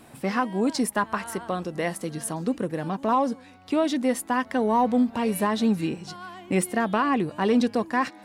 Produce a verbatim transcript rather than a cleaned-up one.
Ferragutti está participando desta edição do programa Aplauso, que hoje destaca o álbum Paisagem Verde. Nesse trabalho, além de tocar